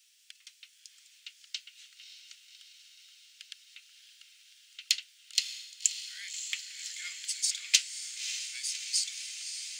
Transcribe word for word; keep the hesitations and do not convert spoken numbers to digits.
Alright, there we go. It's installed. Nice and installed.